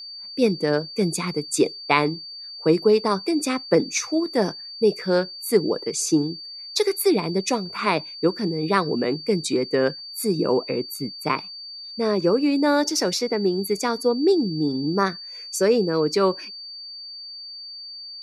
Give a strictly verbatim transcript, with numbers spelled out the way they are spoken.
变得更加的简单，回归到更加本初的那颗自我的心。这个自然的状态有可能让我们更觉得自由而自在。那由于呢这首诗的名字叫做命名嘛，所以呢我就